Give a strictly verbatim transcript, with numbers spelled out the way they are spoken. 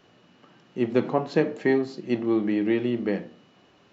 if the concept fails it will be really bad